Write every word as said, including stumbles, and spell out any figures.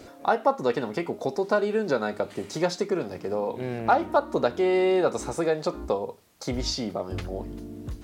iPad だけでも結構事足りるんじゃないかっていう気がしてくるんだけど、うん、iPad だけだとさすがにちょっと厳しい場面も多い。